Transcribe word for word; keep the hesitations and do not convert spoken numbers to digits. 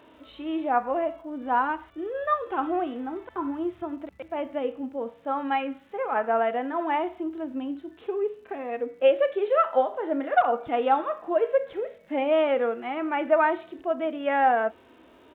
X, já vou recusar. Não tá ruim, não tá ruim, são três pets aí com poção, mas sei lá, galera, não é simplesmente o que eu espero. Esse aqui já, opa, já melhorou, que aí é uma coisa que eu espero, né? Mas eu acho que poderia